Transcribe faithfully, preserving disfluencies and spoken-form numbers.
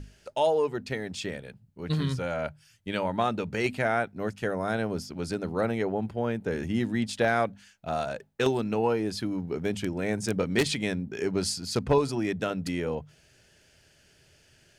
all over Terrence Shannon, which mm-hmm. is, uh, you know, Armando Bacot, North Carolina, was was in the running at one point. That he reached out. Uh, Illinois is who eventually lands him, but Michigan, it was supposedly a done deal.